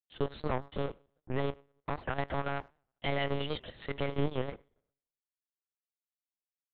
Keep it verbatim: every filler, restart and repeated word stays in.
sous-silencieux, mais, en s'arrêtant là, elle avait juste ce qu'elle désirait.